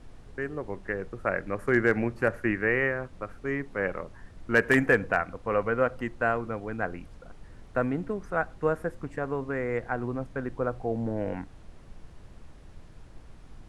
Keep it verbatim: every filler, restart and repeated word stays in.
decirlo, porque tú sabes, no soy de muchas ideas así, pero lo estoy intentando. Por lo menos aquí está una buena lista. También tú, tú has escuchado de algunas películas como